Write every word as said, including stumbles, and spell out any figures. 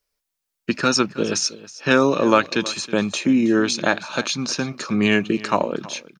Because of this, Hill elected to spend two years at Hutchinson Community College.